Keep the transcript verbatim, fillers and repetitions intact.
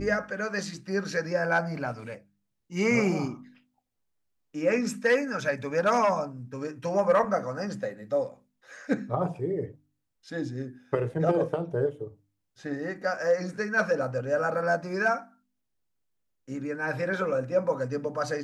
pero desistir sería el aniladuré. Y, oh. y Einstein, o sea, y tuvieron, tuvi, tuvo bronca con Einstein y todo. Ah, sí. Sí, sí. Pero es interesante claro. eso. Sí, Einstein hace la teoría de la relatividad y viene a decir eso, lo del tiempo, que el tiempo pasa